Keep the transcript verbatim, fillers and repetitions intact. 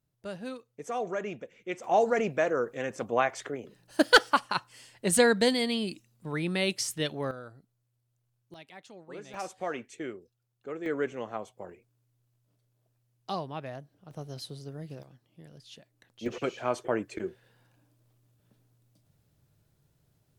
But who? It's already it's already better, and it's a black screen. Has there been any remakes that were like actual remakes? This is House Party two. Go to the original House Party. Oh, my bad. I thought this was the regular one. Here, let's check. You put House Party two.